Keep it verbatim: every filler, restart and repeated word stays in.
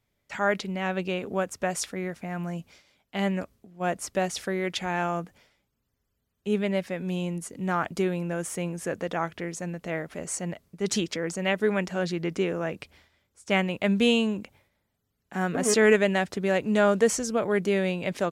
It's hard to navigate what's best for your family and what's best for your child, even if it means not doing those things that the doctors and the therapists and the teachers and everyone tells you to do, like standing and being um, mm-hmm. assertive enough to be like, no, this is what we're doing, and feel